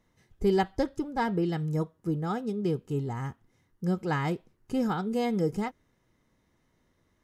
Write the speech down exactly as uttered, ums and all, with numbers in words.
thì lập tức chúng ta bị làm nhục vì nói những điều kỳ lạ. Ngược lại, khi họ nghe người khác